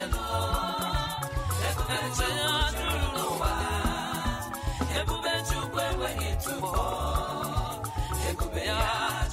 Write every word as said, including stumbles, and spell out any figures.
Ebube chukwe we itu